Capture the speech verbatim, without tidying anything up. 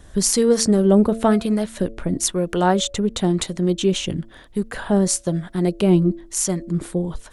Pursuers, no longer finding their footprints, were obliged to return to the magician, who cursed them and again sent them forth.